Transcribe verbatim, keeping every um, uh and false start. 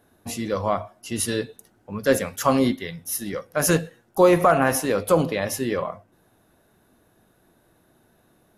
东西的话，其实我们在讲创意点是有，但是规范还是有，重点还是有啊。